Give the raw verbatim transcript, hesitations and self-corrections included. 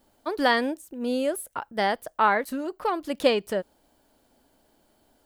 Don't blend meals that are too complicated.